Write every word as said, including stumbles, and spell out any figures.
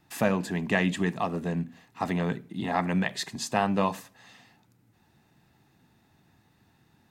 failed to engage with, other than having a you know having a Mexican standoff.